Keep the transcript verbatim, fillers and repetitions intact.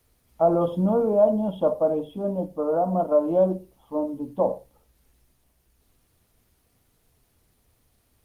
A los nueve años apareció en el programa radial "From the Top".